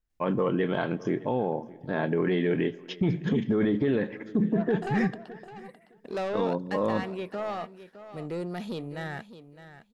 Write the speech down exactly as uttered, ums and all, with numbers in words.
พอโดดเรียนมาอ่านหนังสือโอ้อ่าดูดีดูดีดูดีขึ้นเลยแล้วโอ้อาจารย์แกก็เหมือนเดินมาเห็นน่ะ